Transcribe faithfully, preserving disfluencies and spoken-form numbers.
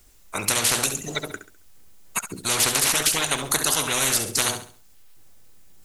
انت لو شديت حيلك، لو شديت حيلك شويه كان ممكن تاخد جوائز وبتاع.